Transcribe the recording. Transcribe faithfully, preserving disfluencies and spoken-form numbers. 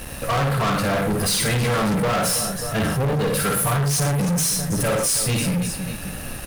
Eye contact with the stranger on the bus and hold it for five seconds without speaking.